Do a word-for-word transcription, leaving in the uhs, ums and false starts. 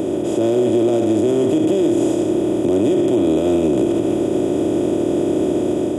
saiu de lá dizendo que quis, manipulando.